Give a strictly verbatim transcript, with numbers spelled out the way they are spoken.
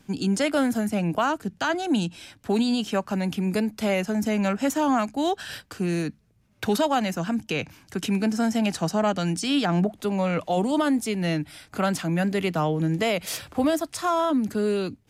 인재근 선생과 그 따님이 본인이 기억하는 김근태 선생을 회상하고 그 도서관에서 함께 그 김근태 선생의 저서라든지 양복종을 어루만지는 그런 장면들이 나오는데 보면서 참 그